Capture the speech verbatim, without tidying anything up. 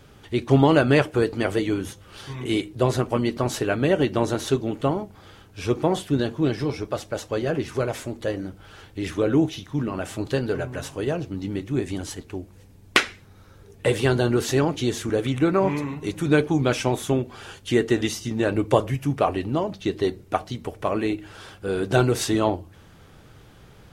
Et comment la mer peut être merveilleuse. Mmh. Et dans un premier temps, c'est la mer, et dans un second temps, je pense tout d'un coup, un jour, je passe Place Royale et je vois la fontaine. Et je vois l'eau qui coule dans la fontaine de la Place Royale. Je me dis, mais d'où elle vient cette eau ? Elle vient d'un océan qui est sous la ville de Nantes. Mmh. Et tout d'un coup, ma chanson, qui était destinée à ne pas du tout parler de Nantes, qui était partie pour parler euh, d'un océan